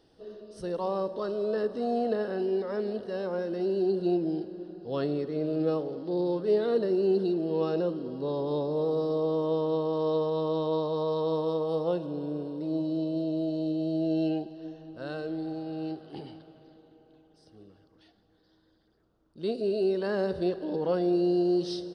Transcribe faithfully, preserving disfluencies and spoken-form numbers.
صراط الذين أنعمت عليهم غير المغضوب عليهم ولا الضالين آمين. بسم الله الرحمن الرحيم. لإيلاف قريش